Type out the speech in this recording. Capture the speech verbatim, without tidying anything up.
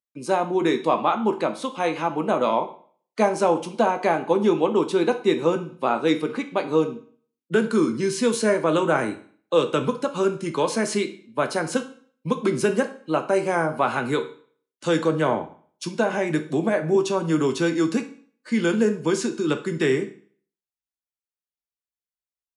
ra mua để thỏa mãn một cảm xúc hay ham muốn nào đó. Càng giàu chúng ta càng có nhiều món đồ chơi đắt tiền hơn và gây phấn khích mạnh hơn. Đơn cử như siêu xe và lâu đài. Ở tầm mức thấp hơn thì có xe xịn và trang sức. Mức bình dân nhất là tay ga và hàng hiệu. Thời còn nhỏ, chúng ta hay được bố mẹ mua cho nhiều đồ chơi yêu thích. Khi lớn lên với sự tự lập kinh tế,